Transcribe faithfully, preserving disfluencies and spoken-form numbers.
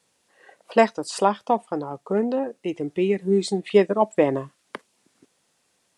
Flecht it slachtoffer nei kunde dy't in pear huzen fierderop wennet.